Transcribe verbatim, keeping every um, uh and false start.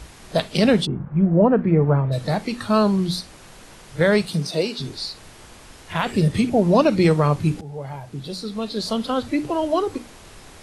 that energy. You want to be around that. That becomes very contagious. Happiness. People want to be around people who are happy just as much as sometimes people don't want to be.